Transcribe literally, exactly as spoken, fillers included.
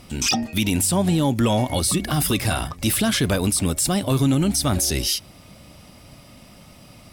Wie den Sauvignon Blanc aus Südafrika. Die Flasche bei uns nur zwei Euro neunundzwanzig.